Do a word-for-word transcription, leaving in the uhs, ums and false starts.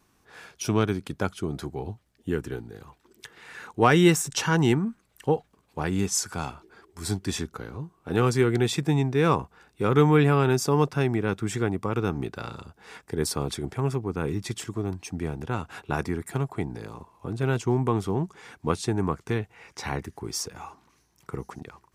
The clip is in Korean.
주말에 듣기 딱 좋은 두 곡 이어드렸네요. 와이에스 차님, 어? 와이에스가 무슨 뜻일까요? 안녕하세요. 여기는 시드니인데요. 여름을 향하는 서머타임이라 두 시간이 빠르답니다. 그래서 지금 평소보다 일찍 출근 준비하느라 라디오를 켜놓고 있네요. 언제나 좋은 방송, 멋진 음악들 잘 듣고 있어요. 그렇군요.